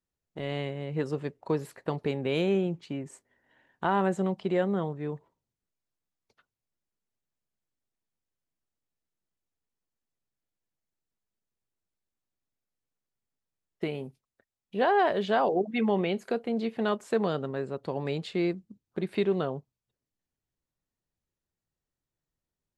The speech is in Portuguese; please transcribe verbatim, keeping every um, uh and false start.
eh, resolver coisas que estão pendentes. Ah, mas eu não queria não, viu? Sim. Já, já houve momentos que eu atendi final de semana, mas atualmente prefiro não.